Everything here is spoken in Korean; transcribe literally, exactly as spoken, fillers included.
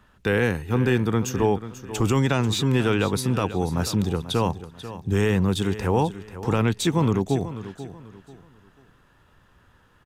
때 현대인들은 주로 조종이라는 심리 전략을 쓴다고 말씀드렸죠. 뇌의 에너지를 태워 불안을 찍어 누르고